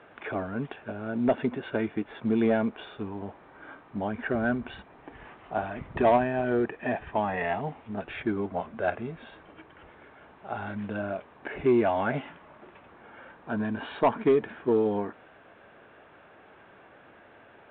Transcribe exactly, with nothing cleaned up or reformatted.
current, uh, nothing to say if it's milliamps or microamps. Uh, diode F I L, not sure what that is, and uh, P I, and then a socket for